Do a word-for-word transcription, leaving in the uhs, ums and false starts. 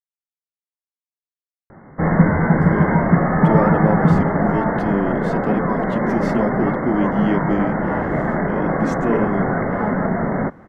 To já nemám asi důvod se tady pachtit s nějakou odpovědí, aby, abyste